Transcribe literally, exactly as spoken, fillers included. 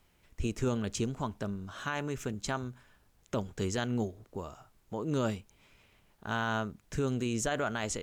thì thường là chiếm khoảng tầm hai mươi phần trăm tổng thời gian ngủ của mỗi người. À, thường thì giai đoạn này sẽ